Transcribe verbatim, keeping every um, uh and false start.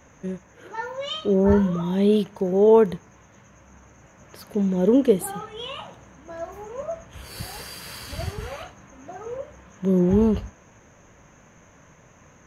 Oh my God, इसको मारूं कैसे? बहू